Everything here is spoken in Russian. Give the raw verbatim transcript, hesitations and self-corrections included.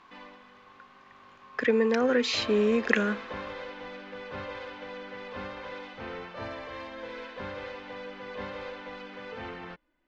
Криминал России игра.